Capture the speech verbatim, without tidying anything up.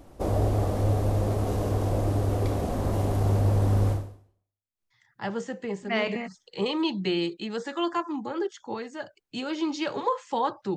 Aí você pensa, meu Deus, Mega. M B, e você colocava um bando de coisa, e hoje em dia uma foto